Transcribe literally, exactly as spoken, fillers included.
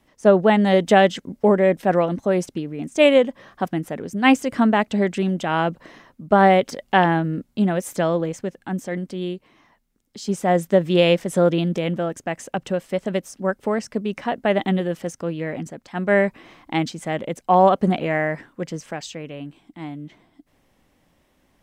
So when the judge ordered federal employees to be reinstated, Huffman said it was nice to come back to her dream job, but, um, you know, it's still laced with uncertainty. She says the V A facility in Danville expects up to a fifth of its workforce could be cut by the end of the fiscal year in September. And she said it's all up in the air, which is frustrating. And